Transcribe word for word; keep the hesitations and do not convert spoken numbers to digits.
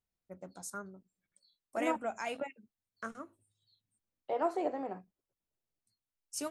que esté pasando. Por no. ejemplo, hay... Ajá. Eh, no, sí, que termina. Si un